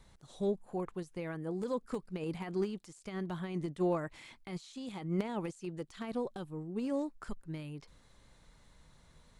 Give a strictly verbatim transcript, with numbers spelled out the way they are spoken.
The whole court was there, and the little cookmaid had leave to stand behind the door, as she had now received the title of a real cookmaid.